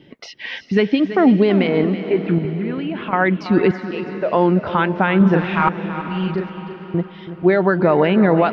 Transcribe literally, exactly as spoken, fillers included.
Because I think for women, it's really hard to escape the own confines of how we define where we're going or what